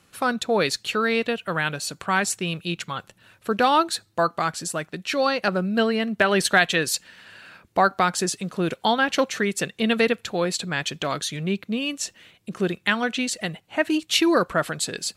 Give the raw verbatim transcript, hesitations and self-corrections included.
fun toys curated around a surprise theme each month. For dogs, BarkBox is like the joy of a million belly scratches. BarkBoxes include all-natural treats and innovative toys to match a dog's unique needs, including allergies and heavy chewer preferences.